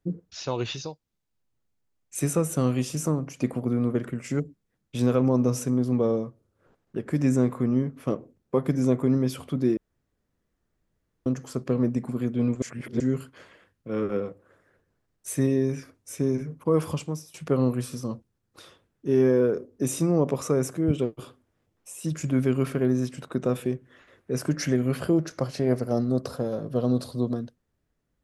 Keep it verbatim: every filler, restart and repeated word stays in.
C'est enrichissant. C'est ça, c'est enrichissant. Tu découvres de nouvelles cultures. Généralement, dans ces maisons, bah, il n'y a que des inconnus. Enfin, pas que des inconnus, mais surtout des. Du coup, ça te permet de découvrir de nouvelles cultures. Euh, c'est, c'est... Ouais, franchement, c'est super enrichissant. Et, euh, et sinon, à part ça, est-ce que, genre, si tu devais refaire les études que tu as fait, est-ce que tu les referais ou tu partirais vers un autre, euh, vers un autre domaine?